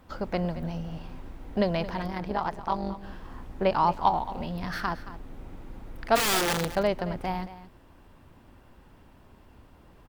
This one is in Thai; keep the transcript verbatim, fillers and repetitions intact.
คือเป็นหนึ่งในหนึ่งในพนักงานที่เราอาจจะต้องเลย์ออฟออกอย่างเงี้ยค่ะก็เลยวันนี้ก็เลยจะมาแจ้ง